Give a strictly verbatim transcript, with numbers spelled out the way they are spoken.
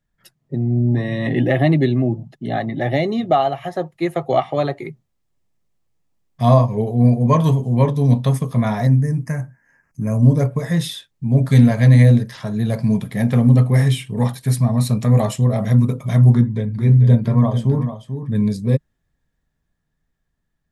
ان الاغاني بالمود، يعني الاغاني بقى على حسب كيفك واحوالك ايه. اه و- و- وبرضه وبرضه متفق مع ان انت لو مودك وحش ممكن الاغاني هي اللي تحلي لك مودك. يعني انت لو مودك وحش ورحت تسمع مثلا تامر عاشور، انا بحبه بحبه جدا جدا جدا تامر جدا تامر عاشور عاشور. بالنسبه